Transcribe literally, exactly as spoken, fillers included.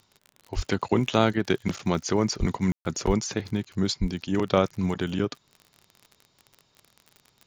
Auf der Grundlage der Informations- und Kommunikationstechnik müssen die Geodaten modelliert